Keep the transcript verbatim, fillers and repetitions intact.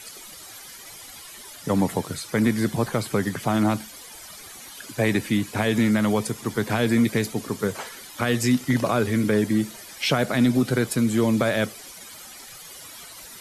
Yo, Motherfuckers, wenn dir diese Podcast-Folge gefallen hat, pay the fee, teile sie in deiner WhatsApp-Gruppe, teile sie in die Facebook-Gruppe, teile sie überall hin, Baby. Schreib eine gute Rezension bei App.